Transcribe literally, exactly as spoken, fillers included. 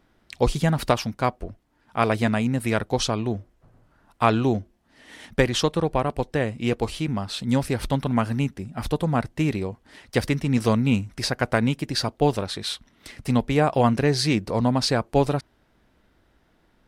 Όχι για να φτάσουν κάπου, αλλά για να είναι διαρκώς αλλού. Αλλού. Περισσότερο παρά ποτέ η εποχή μας νιώθει αυτόν τον μαγνήτη, αυτό το μαρτύριο και αυτήν την ειδονή της ακατανίκητης απόδρασης, την οποία ο Αντρέ Ζιντ ονόμασε απόδραση